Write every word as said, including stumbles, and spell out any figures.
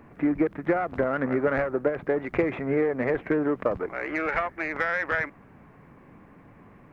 You get the job done, and you're going to have the best education year in the history of the Republic. Well, you helped me very, very much.